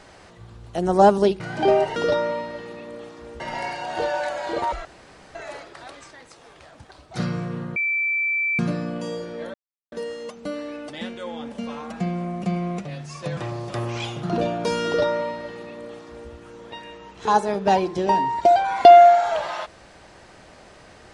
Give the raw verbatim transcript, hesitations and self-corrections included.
and the lovely... How's everybody doing?